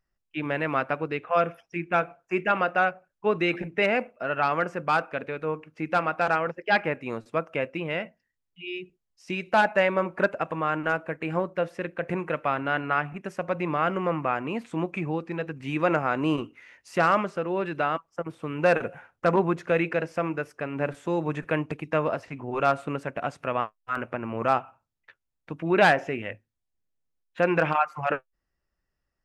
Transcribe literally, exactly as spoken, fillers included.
कि मैंने माता को देखा और सीता सीता माता को देखते हैं रावण से बात करते हो, तो सीता माता रावण से क्या कहती हैं उस वक्त? कहती हैं कि सीता तैमम कृत अपमाना कटिहउ तब सिर कठिन कृपाना नाहित सपदि मानुमम बानी सुमुखी होती न जीवन हानि श्याम सरोज दाम सम सुंदर तबु भुज करी कर सम दस कंधर सो भुज कंठ की तव असि घोरा सुन सट अस प्रवान पन मोरा। तो पूरा ऐसे ही है, चंद्रहास हर